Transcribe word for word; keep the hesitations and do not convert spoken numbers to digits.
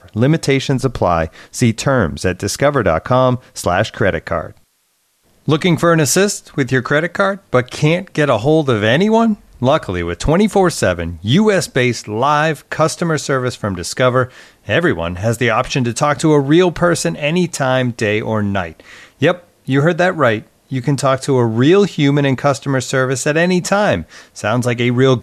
Limitations apply. See terms at discover.com slash credit card. Looking for an assist with your credit card but can't get a hold of anyone? Luckily, with twenty-four seven U S-based live customer service from Discover, everyone has the option to talk to a real person anytime, day or night. Yep, you heard that right. You can talk to a real human in customer service at any time. Sounds like a real